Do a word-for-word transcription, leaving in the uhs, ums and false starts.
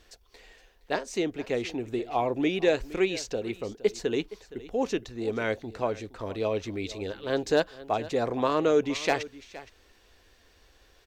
That's the implication of the Armida three study from Italy, reported to the American College of Cardiology meeting in Atlanta by Germano Di Sciascia.